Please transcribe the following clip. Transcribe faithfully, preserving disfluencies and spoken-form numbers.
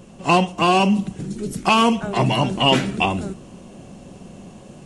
Um, um, um, um, um, um, um.